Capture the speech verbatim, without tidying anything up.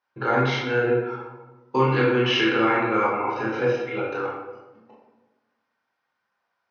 Ganz schnell unerwünschte Dreingaben auf der Festplatte.